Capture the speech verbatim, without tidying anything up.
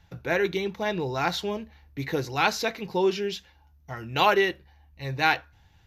a better game plan than the last one, because last second closures are not it, and that